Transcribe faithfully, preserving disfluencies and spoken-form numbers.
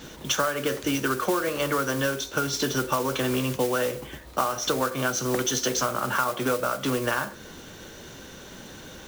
to try to get the, the recording and or the notes posted to the public in a meaningful way. Uh, still working on some logistics on, on how to go about doing that.